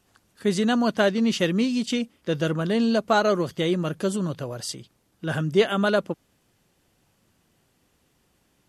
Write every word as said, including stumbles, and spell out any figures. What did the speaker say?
ښځینه معتادینې شرمېږي چې د درملنې لپاره روغتیايي مرکزونو ته ورسي. له همدې امله په